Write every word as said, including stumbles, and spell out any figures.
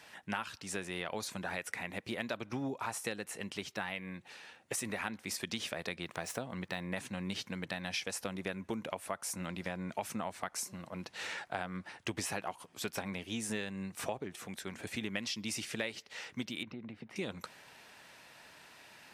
nach dieser Serie aus, von daher jetzt kein Happy End, aber du hast ja letztendlich dein, es in der Hand, wie es für dich weitergeht, weißt du, und mit deinen Neffen und Nichten und mit deiner Schwester und die werden bunt aufwachsen und die werden offen aufwachsen und ähm, du bist halt auch sozusagen eine riesen Vorbildfunktion für viele Menschen, die sich vielleicht mit dir identifizieren können.